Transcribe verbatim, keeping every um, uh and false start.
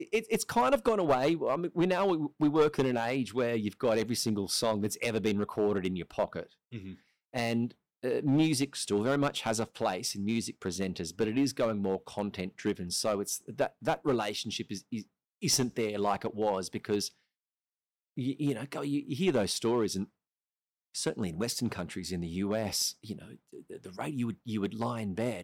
it, it's kind of gone away. I mean, we now we, we work in an age where you've got every single song that's ever been recorded in your pocket. Mm-hmm. And uh, music still very much has a place in music presenters, but it is going more content driven. So it's that that relationship is, is isn't there like it was, because you, you know go you, you hear those stories, and certainly in Western countries, in the U S, you know, the, the radio you would you would lie in bed